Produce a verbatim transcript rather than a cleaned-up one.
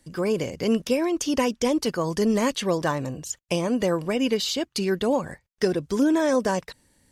graded and guaranteed identical to natural diamonds. And they're ready to ship to your door. Go to Blue Nile dot com.